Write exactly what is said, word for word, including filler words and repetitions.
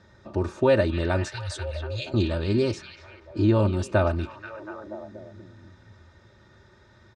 por fuera y me lancé sobre el bien y la belleza, y yo no estaba ni